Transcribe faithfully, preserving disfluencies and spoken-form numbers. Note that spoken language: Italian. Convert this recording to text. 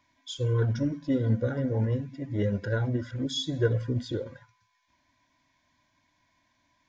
Sono aggiunti in vari momenti di entrambi i flussi della funzione.